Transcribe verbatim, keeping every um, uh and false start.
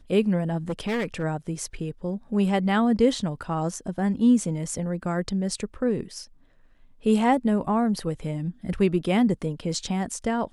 Ignorant of the character of these people, we had now additional cause of uneasiness in regard to Mister Preuss. He had no arms with him, and we began to think his chance doubtful.